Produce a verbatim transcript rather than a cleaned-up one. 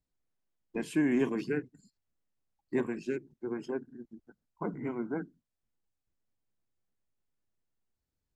Bien sûr, il rejette, il rejette, il rejette. Ouais, il rejette.